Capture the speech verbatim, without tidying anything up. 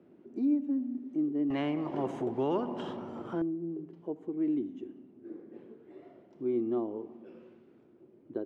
even in the name of God and of religion. We know that